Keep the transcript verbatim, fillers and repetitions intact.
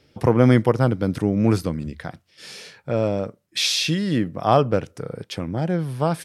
O problemă importantă pentru mulți dominicani. Uh, și Albert cel Mare va